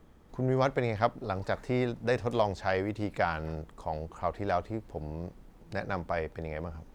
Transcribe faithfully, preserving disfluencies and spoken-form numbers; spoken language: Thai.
คุณวิวัฒน์เป็นไงครับหลังจากที่ได้ทดลองใช้วิธีการของคราวที่แล้วที่ผมแนะนำไปเป็นยังไงบ้างครับ